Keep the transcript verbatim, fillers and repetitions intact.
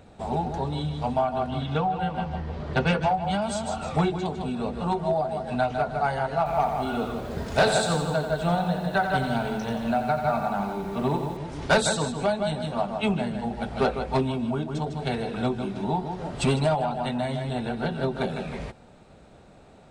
Oh, only a man of the low level. The Babonians wait to be the Rubuari and Nagataya Lapa. That's so that John and Dakian and Nagatana will do. That's so twenty you know, only wait to carry a low to do. Junior one and nine eleven, okay.